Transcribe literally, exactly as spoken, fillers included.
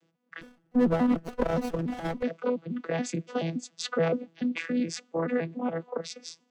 Nirvana thrives when found by open grassy plains, scrub, and trees bordering watercourses.